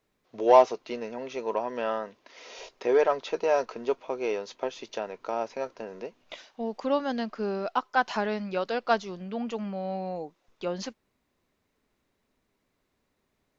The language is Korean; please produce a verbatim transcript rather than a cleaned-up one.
모아서 뛰는 형식으로 하면 대회랑 최대한 근접하게 연습할 수 있지 않을까 생각되는데? 어, 그러면은 그 아까 다른 여덟 가지 운동 종목 연습